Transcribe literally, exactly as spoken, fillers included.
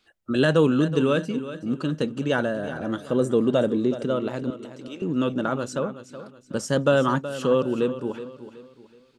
اعمل لها داونلود دلوقتي، وممكن انت تجيلي على على ما نخلص داونلود على بالليل كده ولا حاجه، ممكن تجيلي ونقعد نلعبها سوا. بس هبقى معاك فشار ولب وحاجات.